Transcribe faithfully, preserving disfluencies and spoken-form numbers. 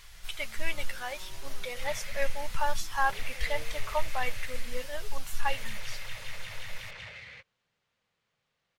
Königreich und der Rest Europas haben getrennte Combine-Turniere und Finals.